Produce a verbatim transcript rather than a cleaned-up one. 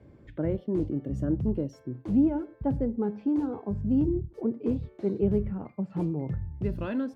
sprechen mit interessanten Gästen. Wir, das sind Martina aus Wien und ich bin Erika aus Hamburg. Wir freuen uns,